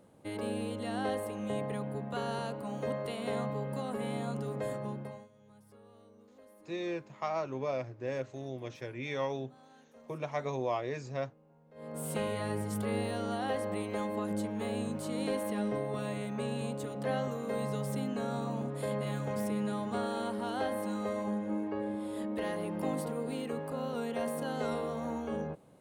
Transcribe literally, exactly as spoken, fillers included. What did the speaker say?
Ilha sem me preocupar com o tempo correndo ou com uma solução. حاله بقى أهدافه ومشاريعه، كل حاجة هو عايزها. Se as estrelas brilham fortemente, se a lua emite outra luz ou se não, é um sinal, uma razão pra reconstruir o coração.